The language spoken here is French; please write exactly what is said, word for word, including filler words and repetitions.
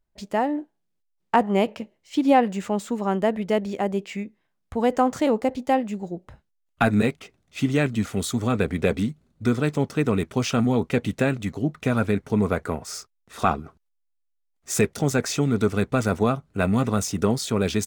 capital, Adnec, filiale du fonds souverain d'Abu Dhabi A D Q, pourrait entrer au capital du groupe. Adnec, filiale du fonds souverain d'Abu Dhabi, devrait entrer dans les prochains mois au capital du groupe Caravelle Promo Vacances, F R A L. Cette transaction ne devrait pas avoir la moindre incidence sur la gestion